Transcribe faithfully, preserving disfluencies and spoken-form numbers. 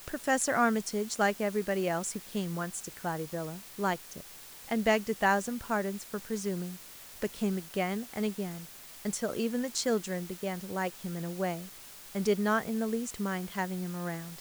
Professor Armitage, like everybody else who came once to Cloudy Villa, liked it, and begged a thousand pardons for presuming, but came again and again, until even the children began to like him in a way, and did not in the least mind having him around.